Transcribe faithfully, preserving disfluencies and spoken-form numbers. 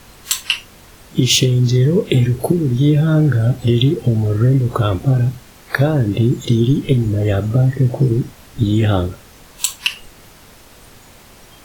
Ishengyero erikuru ry'eihanga riri omu rurembo Kampala kandi riri enyuma ya banka enkuru y'eihanga.